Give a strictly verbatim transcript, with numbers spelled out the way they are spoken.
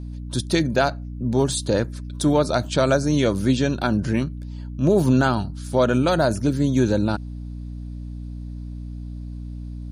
to take that bold step towards actualizing your vision and dream? Move now, for the Lord has given you the land.